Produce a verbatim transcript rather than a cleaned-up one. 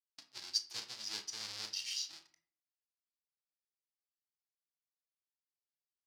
Le stabilisateur modifié.